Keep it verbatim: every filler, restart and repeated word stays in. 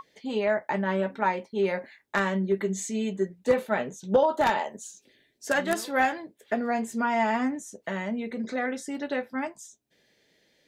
here and I apply it here, and you can see the difference, both hands. So I just rinse and rinse my hands, and you can clearly see the difference.